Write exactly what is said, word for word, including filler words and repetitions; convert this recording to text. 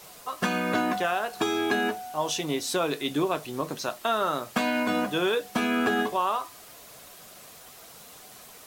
quatre. À enchaîner sol et do rapidement comme ça. un, deux, trois.